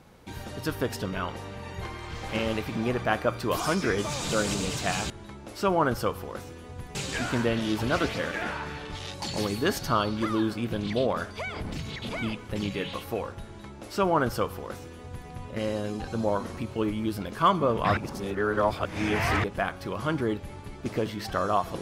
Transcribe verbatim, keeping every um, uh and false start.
It's a fixed amount. And if you can get it back up to one hundred during the attack, so on and so forth. You can then use another character. Only this time you lose even more heat than you did before. So on and so forth. And the more people you use in a combo, obviously, it'll help you to get back to one hundred because you start off a